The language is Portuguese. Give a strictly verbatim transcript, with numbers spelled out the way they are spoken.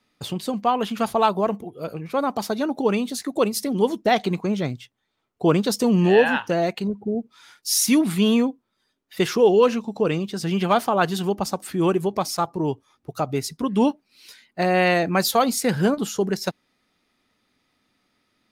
Assunto São Paulo, a gente vai falar agora um pouco. A gente vai dar uma passadinha no Corinthians, que o Corinthians tem um novo técnico, hein, gente? O Corinthians tem um novo é. técnico, Silvinho, fechou hoje com o Corinthians. A gente já vai falar disso, eu vou passar pro Fiore, vou passar pro, pro Cabeça e pro Du. É, mas só encerrando sobre esse